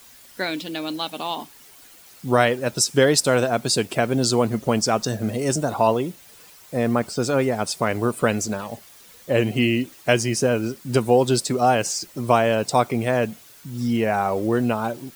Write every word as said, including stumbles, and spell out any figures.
grown to know and love at all. Right. At the very start of the episode, Kevin is the one who points out to him, hey, isn't that Holly? And Michael says, oh, yeah, it's fine. We're friends now. And he, as he says, divulges to us via talking head, yeah, we're not